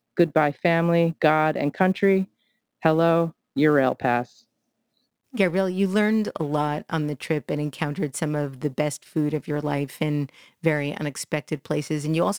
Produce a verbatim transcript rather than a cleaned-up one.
Goodbye, family, God, and country. Hello, Ural Pass. Gabrielle, you learned a lot on the trip and encountered some of the best food of your life in very unexpected places. And you also